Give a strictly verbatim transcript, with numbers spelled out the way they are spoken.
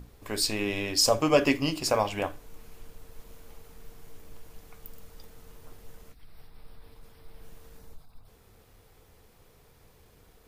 Donc c'est c'est un peu ma technique et ça marche bien.